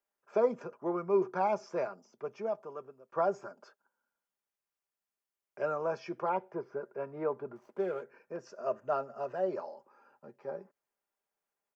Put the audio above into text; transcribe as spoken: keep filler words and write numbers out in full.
Faith will remove past sins, but you have to live in the present. And unless you practice it and yield to the Spirit, it's of none avail. Okay?